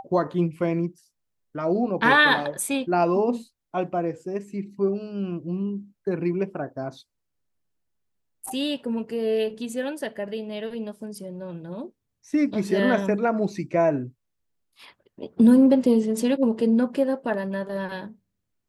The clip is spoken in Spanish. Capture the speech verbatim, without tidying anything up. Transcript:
Joaquín Phoenix, la uno, porque Ah, la, sí. la dos, al parecer, sí fue un, un terrible fracaso. Sí, como que quisieron sacar dinero y no funcionó, ¿no? Sí, O quisieron sea, hacerla musical. no inventes, en serio, como que no queda para nada